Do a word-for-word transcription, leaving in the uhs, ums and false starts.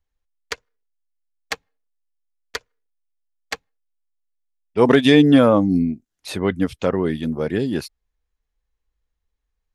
Добрый день. Ам, сегодня второе января, ес